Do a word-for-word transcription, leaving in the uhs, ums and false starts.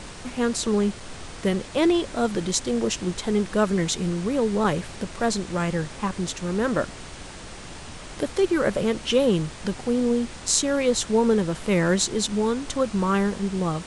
handsomely than any of the distinguished lieutenant governors in real life the present writer happens to remember. The figure of Aunt Jane, the queenly, serious woman of affairs, is one to admire and love.